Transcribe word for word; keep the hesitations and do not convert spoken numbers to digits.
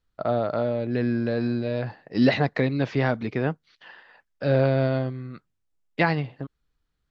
آه، آه، لل لل- اللي احنا اتكلمنا فيها قبل كده. آم، يعني